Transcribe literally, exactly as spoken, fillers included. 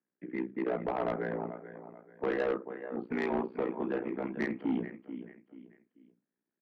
किसी का बाहर आ गए कोई यार उसने उस कल को जाके कंप्लेंट की